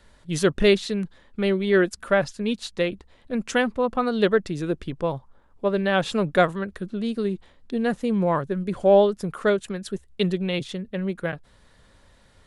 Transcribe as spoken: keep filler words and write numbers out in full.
Usurpation may rear its crest in each state and trample upon the liberties of the people, while the national government could legally do nothing more than behold its encroachments with indignation and regret.